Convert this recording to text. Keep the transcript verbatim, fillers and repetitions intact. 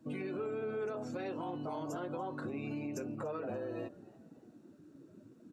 Tu veux leur faire entendre un grand cri de colère.